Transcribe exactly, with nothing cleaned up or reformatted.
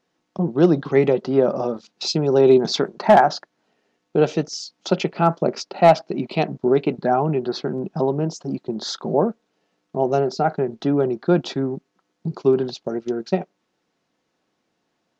a really great idea of simulating a certain task, but if it's such a complex task that you can't break it down into certain elements that you can score, well, then it's not going to do any good to include it as part of your exam.